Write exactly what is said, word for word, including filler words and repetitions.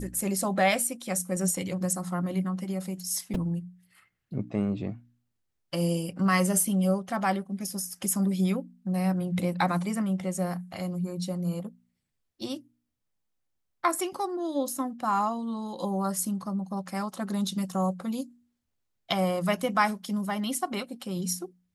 Se ele soubesse que as coisas seriam dessa forma, ele não teria feito esse filme. Entendi. É, mas, assim, eu trabalho com pessoas que são do Rio, né? A minha empresa, a matriz da minha empresa é no Rio de Janeiro. E, assim como São Paulo, ou assim como qualquer outra grande metrópole, é, vai ter bairro que não vai nem saber o que que é isso.